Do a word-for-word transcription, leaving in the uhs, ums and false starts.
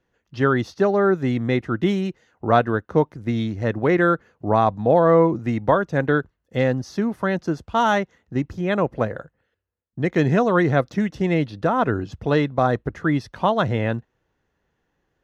Jerry Stiller, the maitre d', Roderick Cook, the head waiter, Rob Morrow, the bartender, and Sue Francis Pye, the piano player. Nick and Hillary have two teenage daughters, played by Patrice Callahan